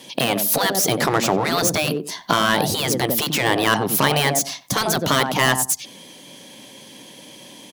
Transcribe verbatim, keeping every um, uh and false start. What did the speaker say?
and flips and commercial real estate. Uh, he has been featured on Yahoo Finance, tons of podcasts.